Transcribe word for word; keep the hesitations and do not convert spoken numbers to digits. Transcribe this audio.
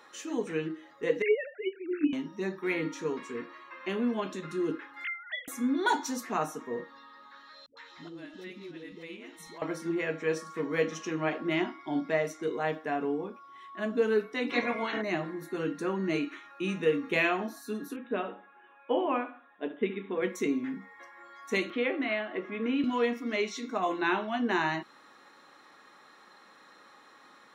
children that they are taking in, their grandchildren, and we want to do it as much as possible. I'm going to thank you in advance. Robert's New Hairdressers for registering right now on bags good life dot org. And I'm going to thank everyone now who's going to donate either gowns, suits, or tux, or a ticket for a team. Take care now. If you need more information, call nine one nine,